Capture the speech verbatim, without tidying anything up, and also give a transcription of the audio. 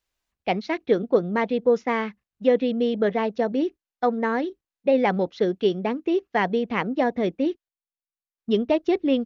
Cảnh sát trưởng quận Mariposa, Jeremy Bright cho biết, ông nói, đây là một sự kiện đáng tiếc và bi thảm do thời tiết. Những cái chết liên